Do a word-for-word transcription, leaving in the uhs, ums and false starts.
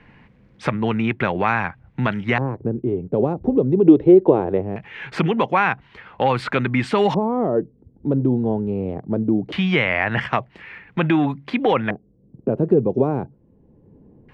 สำนวนนี้แปลว่ามันยากนั่นเองแต่ว่าพูดแบบนี้มันดูเท่กว่านะฮะสมมุติบอกว่า oh it's gonna be so hard มันดูงอแงมันดูขี้แหย่นะครับมันดูขี้บ่นนะแต่ถ้าเกิดบอกว่า